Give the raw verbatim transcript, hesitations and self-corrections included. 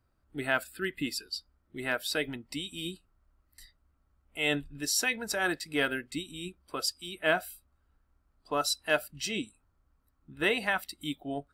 we have three pieces. We have segment D E, and the segments added together, D E plus E F plus F G, they have to equal